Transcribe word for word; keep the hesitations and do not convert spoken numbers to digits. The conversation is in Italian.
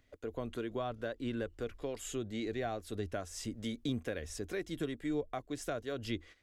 per quanto riguarda il percorso di rialzo dei tassi di interesse. Tra i titoli più acquistati oggi